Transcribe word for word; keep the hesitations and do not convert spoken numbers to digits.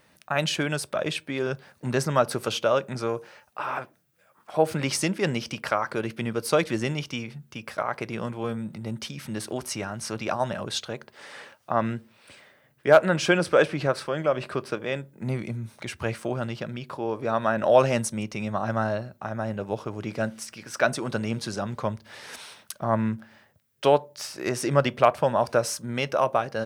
Ein schönes Beispiel, um das nochmal zu verstärken, so, ah, hoffentlich sind wir nicht die Krake, oder ich bin überzeugt, wir sind nicht die, die Krake, die irgendwo im, in den Tiefen des Ozeans so die Arme ausstreckt. Ähm, wir hatten ein schönes Beispiel, ich habe es vorhin, glaube ich, kurz erwähnt, nee, im Gespräch vorher nicht am Mikro. Wir haben ein All-Hands-Meeting immer einmal, einmal in der Woche, wo die ganz, das ganze Unternehmen zusammenkommt. Ähm, dort ist immer die Plattform auch, dass Mitarbeiter